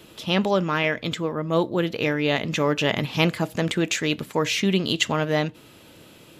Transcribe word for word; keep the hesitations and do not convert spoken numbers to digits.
Campbell and Meyer into a remote wooded area in Georgia and handcuffed them to a tree before shooting each one of them.